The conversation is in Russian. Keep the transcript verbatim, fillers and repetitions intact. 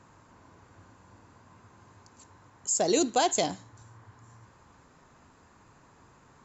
салют батя